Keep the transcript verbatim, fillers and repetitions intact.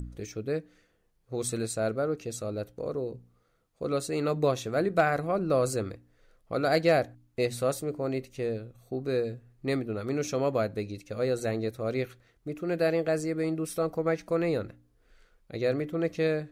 شده حوصله سربر و کسالت بار و خلاصه اینا باشه، ولی به هر حال لازمه. حالا اگر احساس میکنید که خوبه، نمیدونم، اینو شما باید بگید که آیا زنگ تاریخ میتونه در این قضیه به این دوستان کمک کنه یا نه. اگر میتونه که